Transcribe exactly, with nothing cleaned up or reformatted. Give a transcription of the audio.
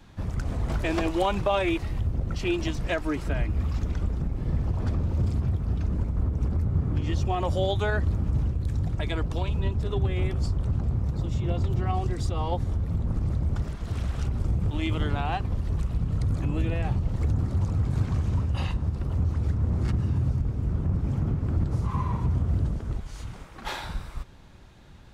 And then one bite changes everything. You just want to hold her. I got her pointing into the waves so she doesn't drown herself. Believe it or not. And look at that.